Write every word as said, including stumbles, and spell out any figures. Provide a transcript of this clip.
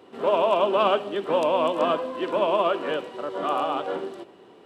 Голод, не голод, его не страшат.